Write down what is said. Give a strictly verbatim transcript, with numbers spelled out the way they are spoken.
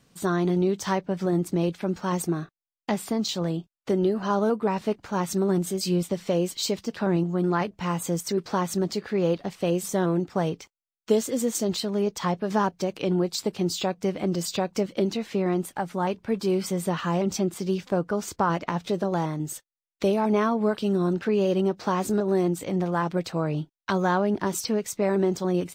Design a new type of lens made from plasma. Essentially, the new holographic plasma lenses use the phase shift occurring when light passes through plasma to create a phase zone plate. This is essentially a type of optic in which the constructive and destructive interference of light produces a high-intensity focal spot after the lens. They are now working on creating a plasma lens in the laboratory, allowing us to experimentally examine